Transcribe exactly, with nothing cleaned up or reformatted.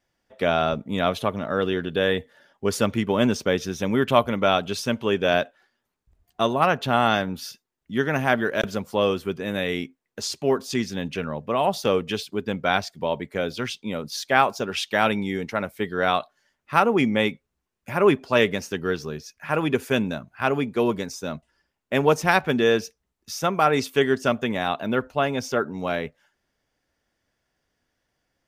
Uh, you know, I was talking earlier today with some people in the spaces, and we were talking about just simply that a lot of times you're going to have your ebbs and flows within a, a sports season in general, but also just within basketball, because there's, you know, scouts that are scouting you and trying to figure out, how do we make, how do we play against the Grizzlies? How do we defend them? How do we go against them? And what's happened is somebody's figured something out and they're playing a certain way.